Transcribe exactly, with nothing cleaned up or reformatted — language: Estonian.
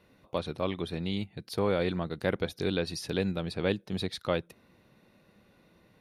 Lapased alguse nii, et sooja ilmaga kärbeste õlle sisse lendamise vältimiseks kaeti